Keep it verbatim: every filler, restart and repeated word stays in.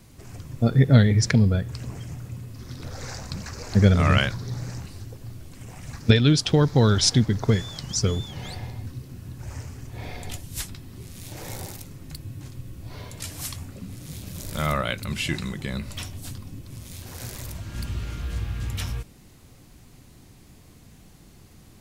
Uh, Alright, he's coming back. I got him. Alright. They lose torpor stupid quick, so... Alright, I'm shooting him again.